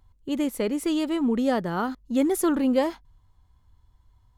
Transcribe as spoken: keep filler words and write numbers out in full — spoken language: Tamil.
இதை சரி செய்யவே முடியாதா? என்ன சொல்றீங்க?